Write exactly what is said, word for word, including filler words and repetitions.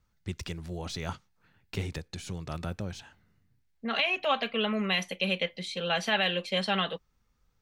pitkin vuosia kehitetty suuntaan tai toiseen? No ei tuota kyllä mun mielestä kehitetty sillä sävellyksen ja sanotuksen